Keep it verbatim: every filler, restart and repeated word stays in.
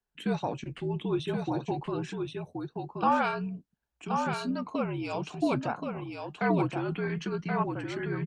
最好去多做一些回头客，做一些回头客。当然，就是新的客人也要拓展嘛。但是我觉得对于这个店，我觉得对于